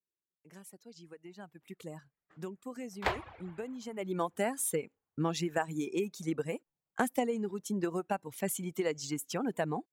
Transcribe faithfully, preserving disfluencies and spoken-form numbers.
Grâce à toi, j'y vois déjà un peu plus clair. Donc pour résumer, une bonne hygiène alimentaire, c'est manger varié et équilibré, installer une routine de repas pour faciliter la digestion notamment,